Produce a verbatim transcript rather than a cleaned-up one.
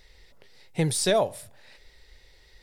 himself.